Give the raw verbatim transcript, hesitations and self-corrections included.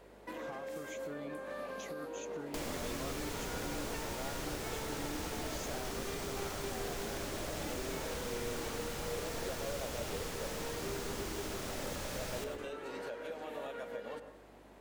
Copper Street, Church Street, Mother Street, Walnut Street, Sabbath Street.